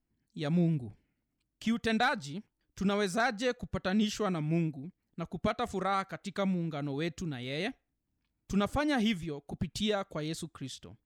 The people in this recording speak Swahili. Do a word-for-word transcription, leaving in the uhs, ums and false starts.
ya Mungu. Kiutendaji, tunawezaje kupatanishwa na Mungu na kupata furaha katika muungano wetu na yeye? Tunafanya hivyo kupitia kwa Yesu Kristo.